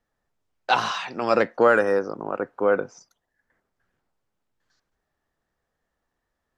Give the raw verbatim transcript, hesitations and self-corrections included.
Ah, no me recuerdes eso, no me recuerdes.